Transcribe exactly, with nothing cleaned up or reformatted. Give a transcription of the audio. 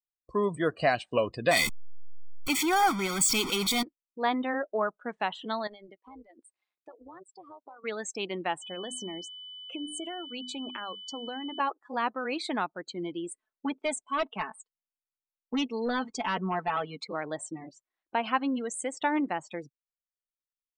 Prove your cash flow today. If you're a real estate agent, lender, or professional in independence that wants to help our real estate investor listeners, consider reaching out to learn about collaboration opportunities with this podcast. We'd love to add more value to our listeners by having you assist our investors